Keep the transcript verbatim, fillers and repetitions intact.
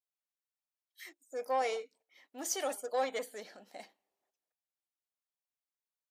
すごい、むしろすごいですよね。